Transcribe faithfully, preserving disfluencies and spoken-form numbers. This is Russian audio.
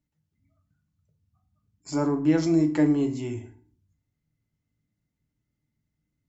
зарубежные комедии